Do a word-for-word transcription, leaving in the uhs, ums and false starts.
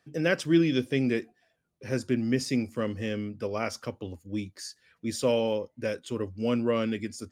And that's really the thing that has been missing from him the last couple of weeks. We saw that sort of one run against the